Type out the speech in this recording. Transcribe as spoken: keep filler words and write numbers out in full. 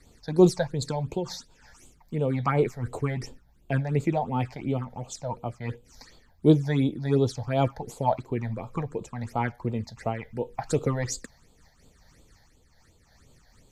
It's a good stepping stone. Plus, you know, you buy it for a quid, and then if you don't like it, you aren't lost out, have you? With the, the other stuff, I have put forty quid in, but I could have put twenty-five quid in to try it, but I took a risk.